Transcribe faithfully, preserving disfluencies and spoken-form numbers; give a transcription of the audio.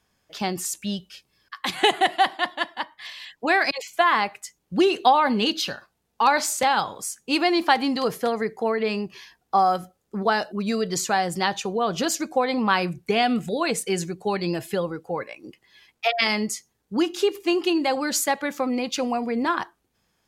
can speak, where in fact, we are nature ourselves. Even if I didn't do a field recording of what you would describe as natural world, just recording my damn voice is recording a field recording. And we keep thinking that we're separate from nature when we're not.